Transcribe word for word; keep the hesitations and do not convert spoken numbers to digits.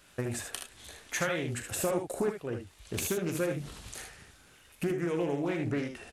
things change so quickly. As soon as they give you a little wing beat,